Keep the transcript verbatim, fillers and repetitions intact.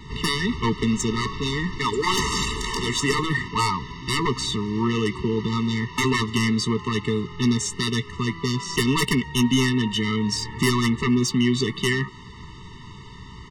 Okay, opens it up there. Got one. There's the other. Wow, that looks really cool down there. I love games with like a, an aesthetic like this. Getting like an Indiana Jones feeling from this music here.